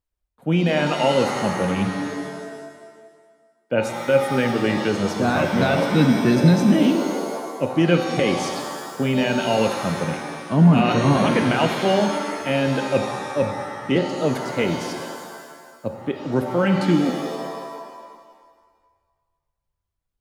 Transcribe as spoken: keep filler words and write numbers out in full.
Queen Anne Olive Company. That's that's the name of the business. That, that's the business name? A Bit of Taste. Queen Anne Olive Company. Oh my uh, god. Fucking mouthful and a, a bit of taste. A bit, referring to